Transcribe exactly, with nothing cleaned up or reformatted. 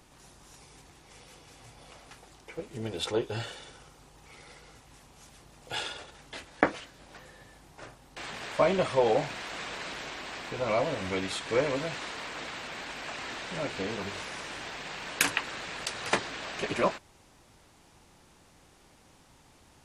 Twenty minutes later, find a hole. Get that one really square, wasn't it? Okay, lovely. Get your drill.